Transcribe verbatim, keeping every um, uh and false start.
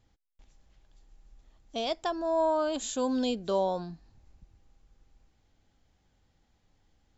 это мой шумный дом